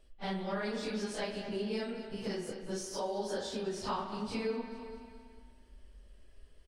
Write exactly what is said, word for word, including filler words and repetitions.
and learning she was a psychic medium because the souls that she was talking to